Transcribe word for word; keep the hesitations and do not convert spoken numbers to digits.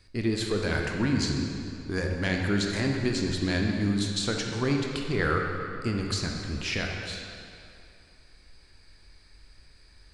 It is for that reason that bankers and businessmen use such great care in accepting checks.